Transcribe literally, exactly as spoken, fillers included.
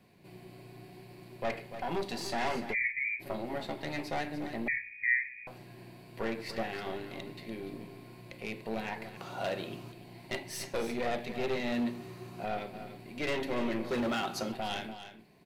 like almost a sound foam or something inside them, and breaks down into a black putty. And so you have to get in, uh, get into them and clean them out sometime.